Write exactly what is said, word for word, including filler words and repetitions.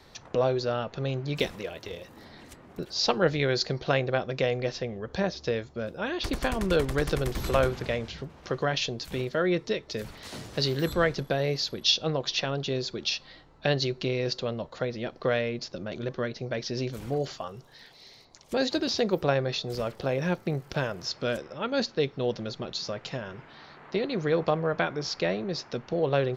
blows up. I mean, you get the idea. Some reviewers complained about the game getting repetitive, but I actually found the rhythm and flow of the game's progression to be very addictive, as you liberate a base, which unlocks challenges, which earns you gears to unlock crazy upgrades that make liberating bases even more fun. Most of the single player missions I've played have been pants, but I mostly ignore them as much as I can. The only real bummer about this game is the poor loading